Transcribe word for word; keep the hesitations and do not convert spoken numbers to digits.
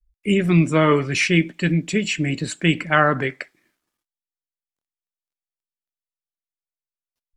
Even though the sheep didn't teach me to speak Arabic.